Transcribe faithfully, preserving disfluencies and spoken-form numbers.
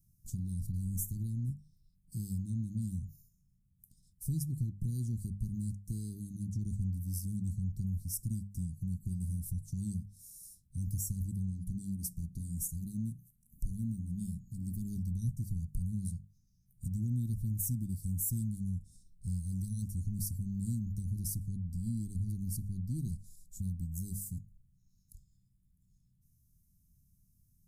fotografi da Instagram. E mamma mia, Facebook ha il pregio che permette una maggiore condivisione di contenuti scritti come quelli che faccio io, anche se arriva molto meno rispetto a Instagram, però mamma mia, il livello del dibattito è penoso, e di uomini irreprensibili che insegnano eh, agli altri come si commenta, cosa si può dire, cosa non si può dire, c'è una bizzeffa.